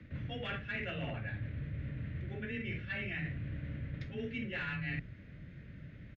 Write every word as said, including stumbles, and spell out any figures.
ก็วัดไข้ตลอดอ่ะกูไม่ได้มีไข้ไงกูกินยาไง